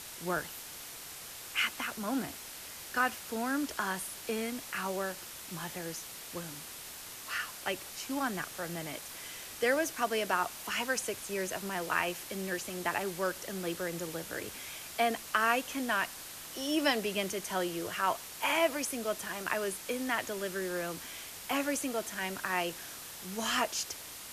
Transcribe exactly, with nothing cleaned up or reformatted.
worth. At that moment, God formed us in our mother's womb. Wow, like chew on that for a minute. There was probably about five or six years of my life in nursing that I worked in labor and delivery. And I cannot even begin to tell you how every single time I was in that delivery room, every single time I watched